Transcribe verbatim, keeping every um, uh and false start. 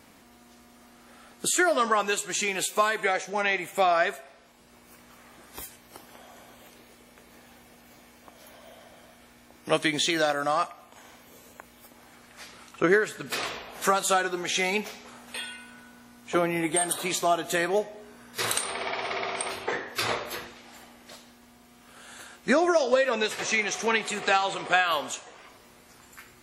The serial number on this machine is five dash one eighty-five. I don't know if you can see that or not. So here's the front side of the machine, showing you again the T-slotted table. The overall weight on this machine is twenty-two thousand pounds.